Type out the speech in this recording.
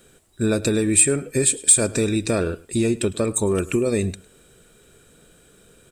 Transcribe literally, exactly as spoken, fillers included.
La televisión es satelital y hay total cobertura de internet.